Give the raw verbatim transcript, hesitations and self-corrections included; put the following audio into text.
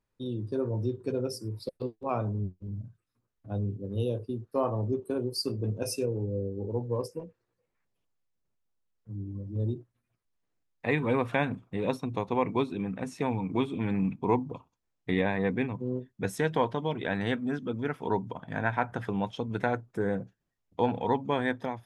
في كده مضيق كده بس بيفصلها عن عن يعني هي في بتوع مضيق كده بيفصل بين آسيا و- وأوروبا أصلا، المدينة دي. ايوه ايوه فعلا، هي اصلا تعتبر جزء من اسيا ومن جزء من اوروبا. هي هي بينهم. مم. بس هي تعتبر يعني هي بنسبه كبيره في اوروبا، يعني حتى في الماتشات بتاعت آه، أمم أوروبا هي بتلعب